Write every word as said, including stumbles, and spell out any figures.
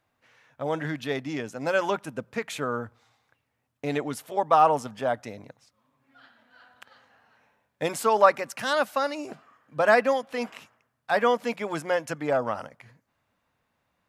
I wonder who J D is. And then I looked at the picture, and it was four bottles of Jack Daniels. And so, like, it's kind of funny, but I don't think I don't think it was meant to be ironic.